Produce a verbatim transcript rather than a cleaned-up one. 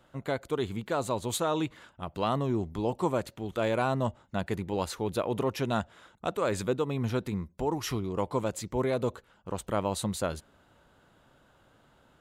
ktorých vykázal zo sály a plánujú blokovať pult aj ráno, nakedy bola schôdza odročená. A to aj s vedomím, že tým porušujú rokovací poriadok. Rozprával som sa s